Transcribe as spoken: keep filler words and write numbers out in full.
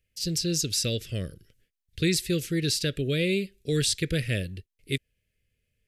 Instances of self-harm. Please feel free to step away or skip ahead